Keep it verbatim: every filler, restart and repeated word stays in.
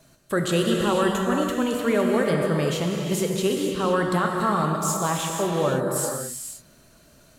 For J D Power twenty twenty-three award information, visit j d power dot com slash awards.